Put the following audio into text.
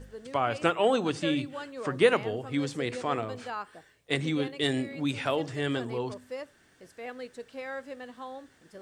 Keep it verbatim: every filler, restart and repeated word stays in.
bias. Not only was he forgettable, he was made fun of, and he was, and we held him in low. His family took care of him at home until